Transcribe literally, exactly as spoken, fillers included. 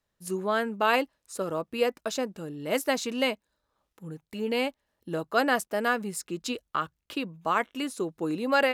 जुवान बायल सोरो पियेत अशें धल्लेंच नाशिल्लें, पूण तिणे लकनासतना व्हिस्कीची आख्खी बाटली सोंपयली मरे.